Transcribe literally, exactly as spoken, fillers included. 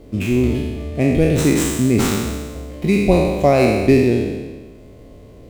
June and twenty-sixth May, three point five billion